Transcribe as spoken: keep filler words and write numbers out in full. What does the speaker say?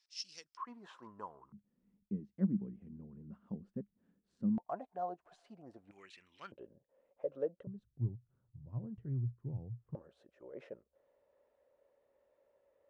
she had previously known, as everybody had known in the house, that some unacknowledged proceedings of yours in London had led to Miss Gwilt's voluntary withdrawal from her situation.